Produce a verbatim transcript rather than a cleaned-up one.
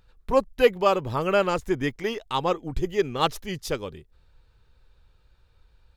প্রত্যেকবার ভাংড়া নাচতে দেখলেই আমার উঠে গিয়ে নাচতে ইচ্ছা করে।